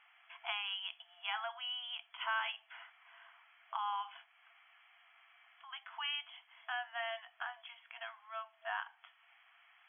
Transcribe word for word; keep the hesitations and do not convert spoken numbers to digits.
a yellowy type of liquid, and then I'm just going to rub that